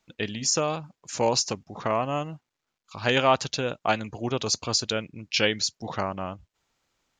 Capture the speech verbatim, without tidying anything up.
Eliza Foster Buchanan heiratete einen Bruder des Präsidenten James Buchanan.